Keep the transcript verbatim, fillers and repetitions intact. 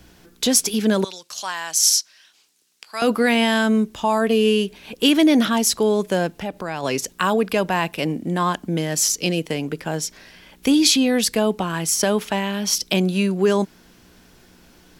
just even a little class program, party, even in high school, the pep rallies, I would go back and not miss anything because these years go by so fast and you will